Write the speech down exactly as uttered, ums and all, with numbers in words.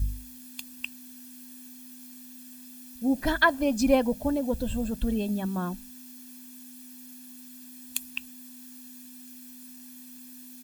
Guka athĩnjire ngũkũ nĩguo tũcũcũ tũrĩe nyama.